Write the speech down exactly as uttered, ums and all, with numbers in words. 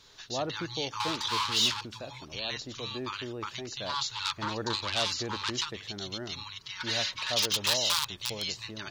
A lot of people think this is a misconception. A lot of people do truly think that in order to have good acoustics in a room, you have to cover the walls from floor to ceiling.